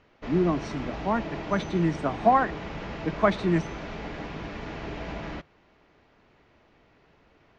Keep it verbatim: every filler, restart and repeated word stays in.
You don't see the heart. The question is the heart. The question is